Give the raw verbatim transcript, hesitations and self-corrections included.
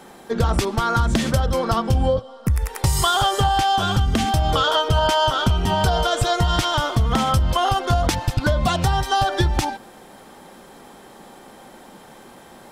Gaso mala si vedo na buo. Mango, mango, le besera, mango, le batana di pu.